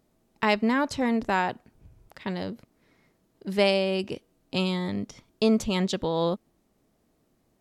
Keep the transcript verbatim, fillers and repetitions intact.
I've now turned that kind of vague and intangible